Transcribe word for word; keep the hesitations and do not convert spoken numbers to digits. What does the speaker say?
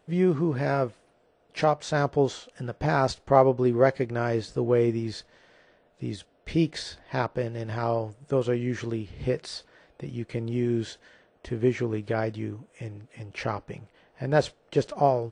of you who have chopped samples in the past probably recognize the way these these peaks happen and how those are usually hits that you can use to visually guide you in, in chopping. And that's just all